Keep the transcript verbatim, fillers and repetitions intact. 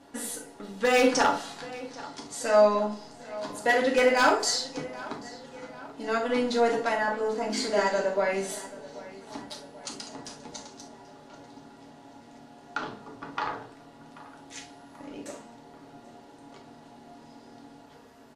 It's very tough. So it's better to get it out. You're not going to enjoy the pineapple thanks to that otherwise.